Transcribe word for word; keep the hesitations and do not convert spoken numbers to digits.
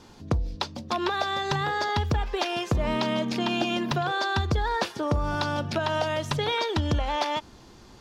All my life I've been searching for just one person left.